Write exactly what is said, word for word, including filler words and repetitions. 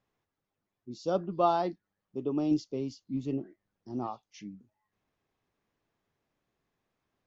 We subdivide the domain space using an octree.